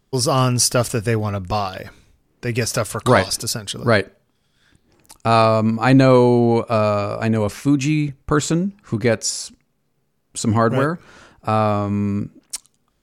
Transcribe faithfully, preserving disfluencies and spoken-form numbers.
on stuff that they want to buy. They get stuff for cost, right. essentially. Right. Um, I know uh, I know a Fuji person who gets some hardware. Right. Um,